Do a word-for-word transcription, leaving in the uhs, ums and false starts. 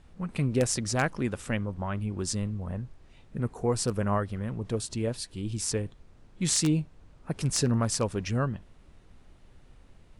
One can guess exactly the frame of mind he was in when, in the course of an argument with Dostoevsky, he said, "You see, I consider myself a German."